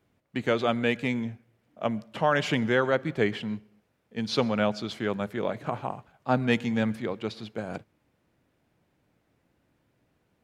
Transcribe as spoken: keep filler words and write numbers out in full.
because I'm making, I'm tarnishing their reputation in someone else's field, and I feel like, haha, I'm making them feel just as bad.